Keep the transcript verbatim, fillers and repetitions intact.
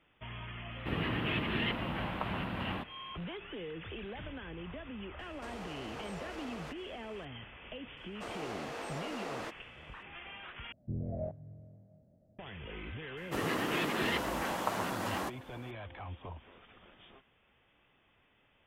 This is eleven ninety W L I V and W B L S H D two, New York. Finally, there is speaks in the Ad Council.